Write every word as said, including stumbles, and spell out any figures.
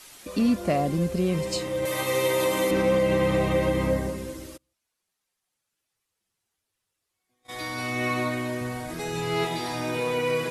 И Теа Дмитриевич.